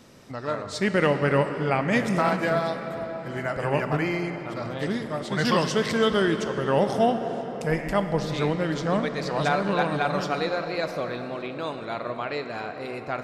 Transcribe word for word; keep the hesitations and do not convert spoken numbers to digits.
No, claro. Sí, pero, pero la media... Estalla, el Villamarín... O sea, sí, sí, sí, sí, lo sé que yo te he dicho, pero ojo, que hay campos sí, en segunda división... La, la, la Rosaleda Riazor, el Molinón, la Romareda, eh,